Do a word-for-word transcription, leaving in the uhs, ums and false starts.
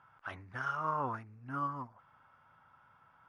I know, I know.